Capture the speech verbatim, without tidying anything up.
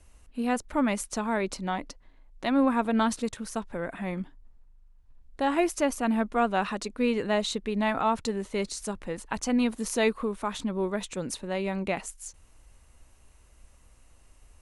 He has promised to hurry tonight, then we will have a nice little supper at home. Their hostess and her brother had agreed that there should be no after-the-theatre suppers at any of the so-called fashionable restaurants for their young guests.